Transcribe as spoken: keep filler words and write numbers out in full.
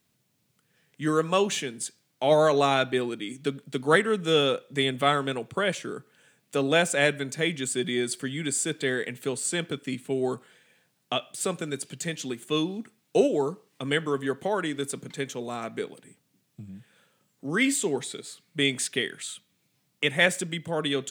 Your emotions are a liability. The the greater the, the environmental pressure, the less advantageous it is for you to sit there and feel sympathy for uh, something that's potentially food or a member of your party that's a potential liability. Mm-hmm. Resources being scarce. It has to be part of your